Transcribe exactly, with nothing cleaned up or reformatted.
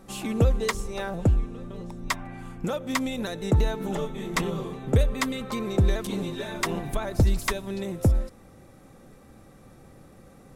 She know this, yeah. No be me, not the devil. No be no. Baby, me king eleven, five, six, seven, eight.